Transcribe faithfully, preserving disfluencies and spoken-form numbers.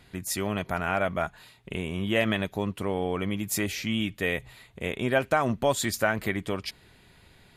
coalizione panaraba in Yemen contro le milizie sciite, eh, in realtà un po' si sta anche ritorcendo